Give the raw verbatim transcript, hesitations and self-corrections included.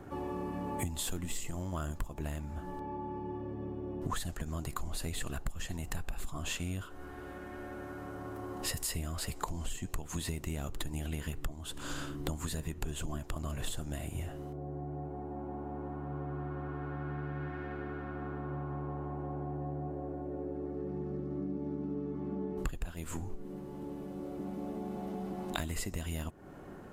une solution à un problème ou simplement des conseils sur la prochaine étape à franchir, cette séance est conçue pour vous aider à obtenir les réponses dont vous avez besoin pendant le sommeil. Préparez-vous à laisser derrière